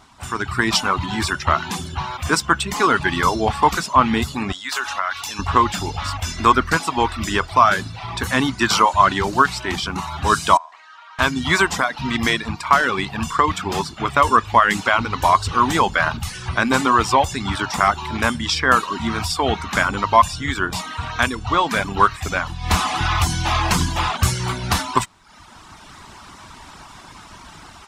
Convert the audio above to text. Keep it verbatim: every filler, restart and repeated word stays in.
for the creation of the user track. This particular video will focus on making the user track in Pro Tools, though the principle can be applied to any digital audio workstation, or D A W. And the user track can be made entirely in Pro Tools without requiring Band in a Box or RealBand, and then the resulting user track can then be shared or even sold to Band in a Box users, and it will then work for them.